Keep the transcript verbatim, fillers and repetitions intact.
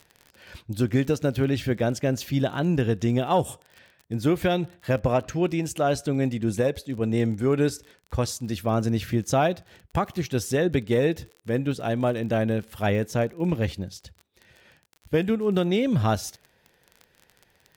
Und so gilt das natürlich für ganz, ganz viele andere Dinge auch. Insofern, Reparaturdienstleistungen, die du selbst übernehmen würdest, kosten dich wahnsinnig viel Zeit. Praktisch dasselbe Geld, wenn du es einmal in deine freie Zeit umrechnest. Wenn du ein Unternehmen hast,